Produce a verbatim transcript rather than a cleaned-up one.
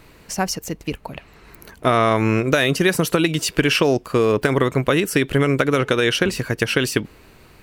стався цей твір, Коля? Um, да, интересно, что Легити перешел к тембровой композиции примерно тогда же, когда и Шельси, хотя Шельси